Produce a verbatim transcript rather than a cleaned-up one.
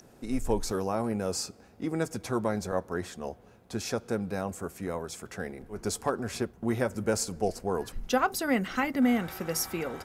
The e-folks are allowing us, even if the turbines are operational, to shut them down for a few hours for training. With this partnership, we have the best of both worlds. Jobs are in high demand for this field,